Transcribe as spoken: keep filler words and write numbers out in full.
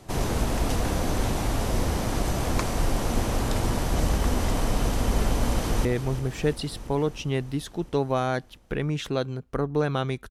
Môžeme všetci spoločne diskutovať, premýšľať nad problémami,